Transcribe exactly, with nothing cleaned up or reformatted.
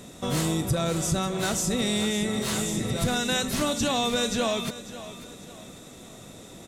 میترسم نسیم تنت رو جا به جا